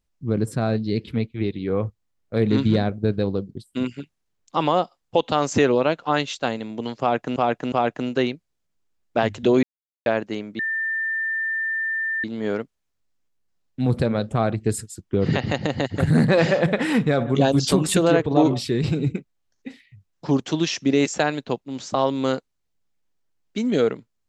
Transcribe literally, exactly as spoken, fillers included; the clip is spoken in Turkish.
Böyle sadece ekmek veriyor. Hı Öyle bir hı, yerde de hı olabilirsin. hı. Ama potansiyel olarak Einstein'ım. Bunun farkın farkın farkındayım. Hı Belki de hı. o yerdeyim, bilmiyorum. Muhtemel tarihte sık sık gördük. Ya bu, Yani bu çok sonuç sık olarak yapılan bu bir şey. kurtuluş bireysel mi toplumsal mı bilmiyorum.